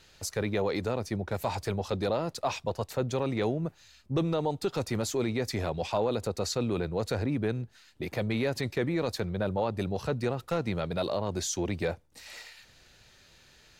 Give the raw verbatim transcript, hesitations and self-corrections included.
العسكرية وإدارة مكافحة المخدرات أحبطت فجر اليوم ضمن منطقة مسؤوليتها محاولة تسلل وتهريب لكميات كبيرة من المواد المخدرة قادمة من الأراضي السورية.